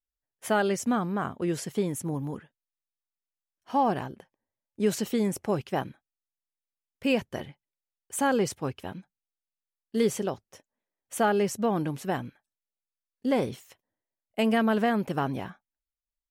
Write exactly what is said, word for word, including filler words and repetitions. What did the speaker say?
Sallys mamma och Josefins mormor. Harald, Josefins pojkvän. Peter, Sallys pojkvän. Liselott, Sallys barndomsvän. Leif, en gammal vän till Vanja.